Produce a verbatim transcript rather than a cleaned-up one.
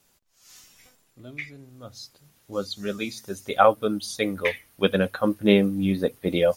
"Losing Must" was released as the album's single, with an accompanying music video.